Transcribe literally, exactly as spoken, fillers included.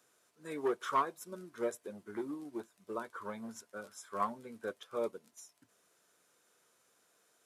They were tribesmen dressed in blue with black rings uh, surrounding their turbans.